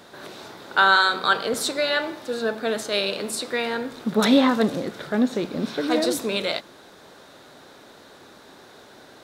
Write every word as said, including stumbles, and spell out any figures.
Um, on Instagram, there's an Apprentice Instagram. Why do you have an Apprentice Instagram? I just made it.